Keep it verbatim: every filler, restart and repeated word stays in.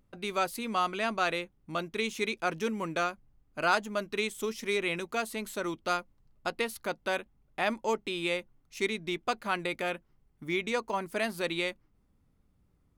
ਆਦਿਵਾਸੀ ਮਾਮਲਿਆਂ ਬਾਰੇ ਮੰਤਰੀ ਸ਼੍ਰੀ ਅਰਜੁਨ ਮੁੰਡਾ, ਰਾਜ ਮੰਤਰੀ ਸੁਸ਼੍ਰੀ ਰੇਣੂਕਾ ਸਿੰਘ ਸਰੂਤਾ ਅਤੇ ਸਕੱਤਰ ਐੱਮ ਓ ਟੀ ਏ ਸ਼੍ਰੀ ਦੀਪਕ ਖਾਂਡੇਕਰ ਵੀਡੀਓ ਕਾਨਫ਼ਰੰਸ ਜ਼ਰੀਏ